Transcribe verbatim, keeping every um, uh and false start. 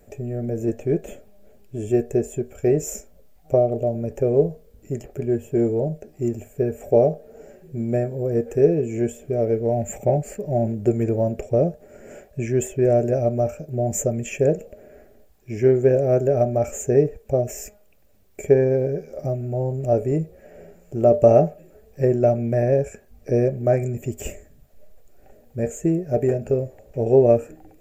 Continuons mes études. J'étais surprise par la météo. Il pleut souvent, il fait froid. Même au été, je suis arrivé en France en deux mille vingt-trois. Je suis allé à Mar- Mont-Saint-Michel. Je vais aller à Marseille parce que, à mon avis, là-bas, et la mer est magnifique. Merci, à bientôt. Au revoir.